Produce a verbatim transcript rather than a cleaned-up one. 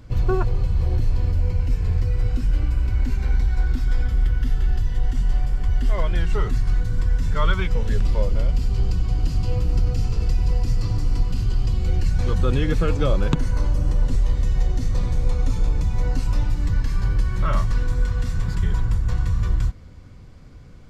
Oh, nie schön. Geiler Weg auf jeden Fall, ne? Ich glaube, Daniel gefällt es gar nicht.